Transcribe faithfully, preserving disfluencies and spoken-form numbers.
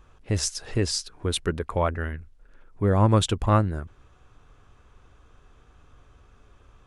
Hist, hist, whispered the quadroon. We are almost upon them.